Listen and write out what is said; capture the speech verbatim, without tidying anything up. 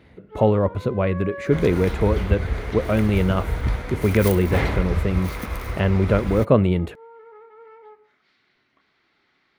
polar opposite way that it should be. We're taught that we're only enough if we get all these external things and we don't work on the internal.